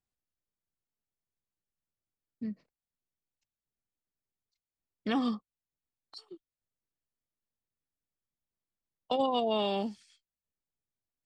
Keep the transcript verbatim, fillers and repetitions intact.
응. 어, 어,